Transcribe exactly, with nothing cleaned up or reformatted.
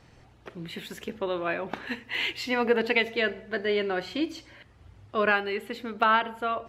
Mi się wszystkie podobają. Już nie mogę doczekać, kiedy ja będę je nosić. O rany, jesteśmy bardzo,